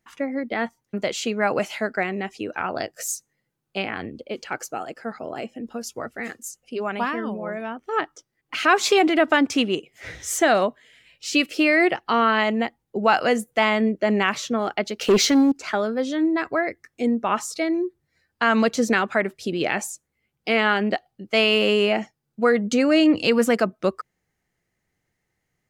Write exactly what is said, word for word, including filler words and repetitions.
after her death that she wrote with her grandnephew, Alex. And it talks about like her whole life in post-war France, if you want to wow. hear more about that. How she ended up on T V. So she appeared on what was then the National Education Television Network in Boston, um, which is now part of P B S. And they were doing, it was like a book